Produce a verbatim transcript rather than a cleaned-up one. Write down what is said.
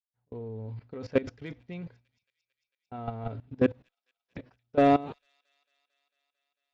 So cross-site scripting, uh, that the